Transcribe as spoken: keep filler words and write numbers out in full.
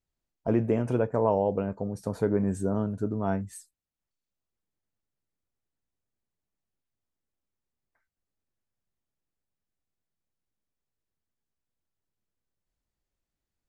ali dentro daquela obra, né? Como estão se organizando e tudo mais.